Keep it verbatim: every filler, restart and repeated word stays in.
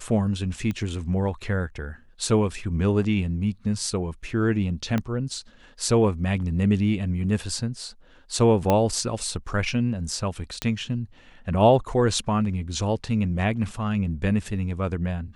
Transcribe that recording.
forms and features of moral character, so of humility and meekness, so of purity and temperance, so of magnanimity and munificence, so of all self-suppression and self-extinction, and all corresponding exalting and magnifying and benefiting of other men.